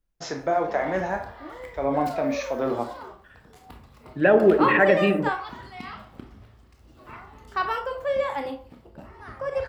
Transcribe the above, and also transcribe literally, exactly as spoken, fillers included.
تناسب بقى وتعملها طالما انت مش فاضلها. لو الحاجه دي